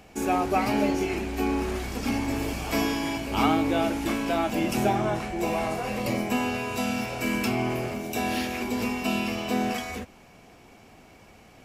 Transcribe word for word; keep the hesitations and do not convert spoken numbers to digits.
Sabang agar kita bisa kuat.